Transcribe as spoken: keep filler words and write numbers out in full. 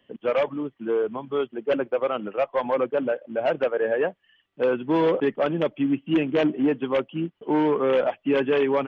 جرابلوس لمنبوج لقال لك دفران الرقم ولا قال لهر دفره هيا زبو قانون بي في سي قال يجواكي و احتياجي وان